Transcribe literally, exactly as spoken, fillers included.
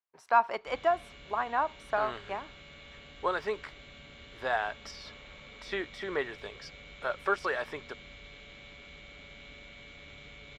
stuff, it, it does line up, so mm. yeah. Well, I think that two two major things. Uh, firstly, I think the